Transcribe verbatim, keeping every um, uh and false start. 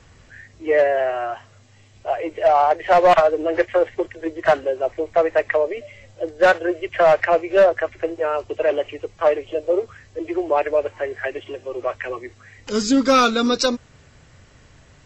የአዲስ አበባ መንገድ ትራንስፖርት ድርጅት አለ እዛ ፖስታ ቤት አካባቢ እዛ ድርጅት አካባቢ ጋር ከፍተኛ ቁጥር ያላቸው የጸጥታ ኃይሎች ነበሩ እንዲሁም አድማ በታኝ ኃይሎች ነበሩ በአካባቢው እዚሁ ጋር ለመጨመር